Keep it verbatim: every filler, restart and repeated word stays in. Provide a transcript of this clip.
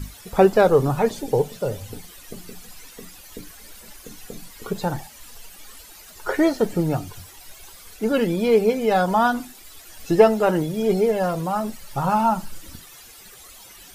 팔자로는 할 수가 없어요. 그렇잖아요. 그래서 중요한 거예요. 이걸 이해해야만, 지장간을 이해해야만, 아,